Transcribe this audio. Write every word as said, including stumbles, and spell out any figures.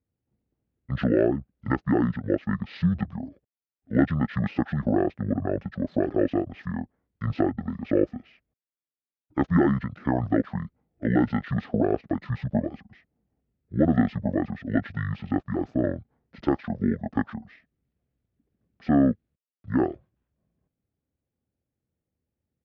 In July, an F B I agent in Las Vegas sued the Bureau, alleging that she was sexually harassed in what amounted to a frat house atmosphere inside the Vegas office. F B I agent Karen Veltri alleged that she was harassed by two supervisors. One of those supervisors allegedly used his F B I phone to text her vulgar pictures. So, yeah.